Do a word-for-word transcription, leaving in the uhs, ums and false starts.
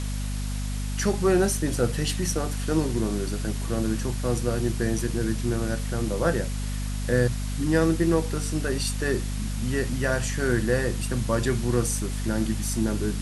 çok böyle nasıl diyeyim sana, teşbih sanatı falan uygulanıyor zaten Kur'an'da ve çok fazla hani benzetme, betimlemeler falan da var ya. E, dünyanın bir noktasında işte ye- yer şöyle, işte baca burası falan gibisinden böyle